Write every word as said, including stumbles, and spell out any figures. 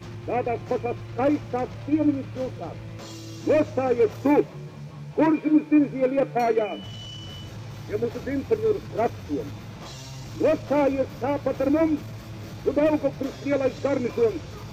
Tātad pašā skaistās Ciemiņas pilsētas. Nostājies tu, kurš mums dirzīja Liepājās, ja mūsu inženieru krastiem. Nostājies tāpat ar mums, tu Daugavpils lielais garnizons,